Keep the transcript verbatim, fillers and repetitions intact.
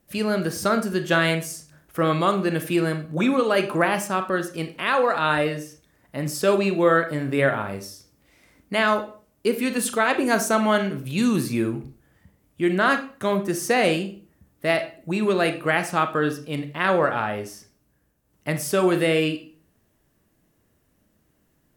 Nephilim, the sons of the giants from among the Nephilim, we were like grasshoppers in our eyes, and so we were in their eyes. Now, if you're describing how someone views you, you're not going to say that we were like grasshoppers in our eyes, and so were they